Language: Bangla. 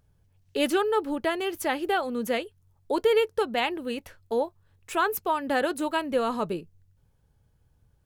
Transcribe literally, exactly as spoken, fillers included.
এজন্য ভুটানের চাহিদা অনুযায়ী অতিরিক্ত ব্যান্ডউইথ ও ট্রান্সপন্ডারও জোগান দেওয়া হবে।